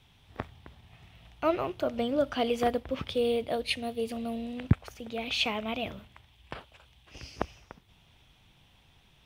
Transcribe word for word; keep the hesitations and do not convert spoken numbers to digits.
Eu não tô bem localizada porque da última vez eu não consegui achar a amarela.